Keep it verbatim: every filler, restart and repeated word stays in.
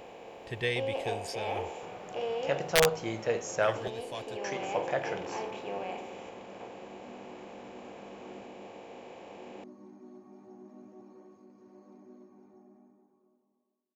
today because uh, Capitol Theatre itself I really fought to treat for patrons.